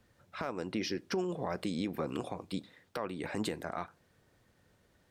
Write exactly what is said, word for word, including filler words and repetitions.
汉文帝是中华第一文皇帝，道理也很简单啊。